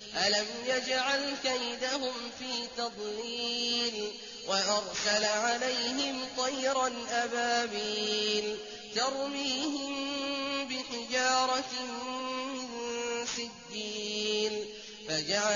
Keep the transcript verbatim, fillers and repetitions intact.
ألم يجعل كيدهم في تضليل وأرسل عليهم طيرا أبابيل ترميهم بحجارة من سجيل فجعل